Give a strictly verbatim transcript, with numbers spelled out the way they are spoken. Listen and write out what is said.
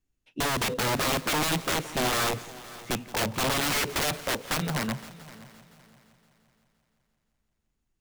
Independientemente si es, si cogen las letras tocan o no.